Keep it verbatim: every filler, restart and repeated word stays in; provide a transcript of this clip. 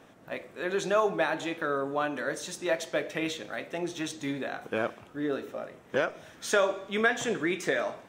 Like, there's no magic or wonder. It's just the expectation, right? Things just do that. Yep. Really funny. Yep. So you mentioned retail.